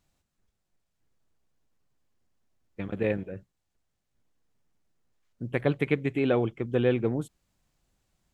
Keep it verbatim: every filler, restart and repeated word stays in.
جمدان ده. انت اكلت كبده ايه الاول؟ الكبده اللي هي الجاموس؟